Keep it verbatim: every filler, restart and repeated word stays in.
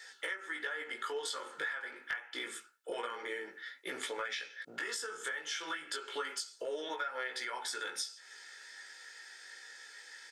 every day because of having active autoimmune inflammation. This eventually depletes all of our antioxidants.